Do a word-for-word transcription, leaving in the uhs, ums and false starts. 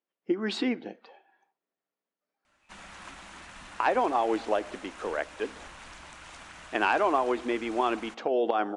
He received it. I don't always like to be corrected. And I don't always maybe want to be told I'm